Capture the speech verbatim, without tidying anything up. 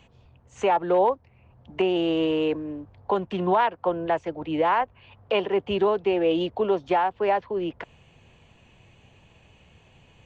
Se habló de continuar con la seguridad, el retiro de vehículos ya fue adjudicado